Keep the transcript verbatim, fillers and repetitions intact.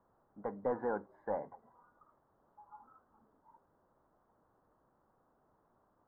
the desert said.